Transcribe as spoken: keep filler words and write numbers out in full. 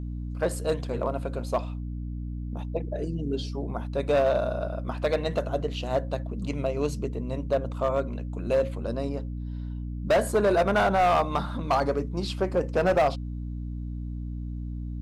بريس انتري لو انا فاكر صح. محتاجة انجلش، ومحتاجة محتاجة ان انت تعدل شهادتك وتجيب ما يثبت ان انت متخرج من الكلية الفلانية. بس للأمانة انا ما ما عجبتنيش فكرة كندا عشان